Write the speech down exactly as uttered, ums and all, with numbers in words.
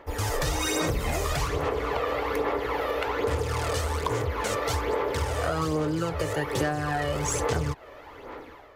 Oh, look at that, guys. Um,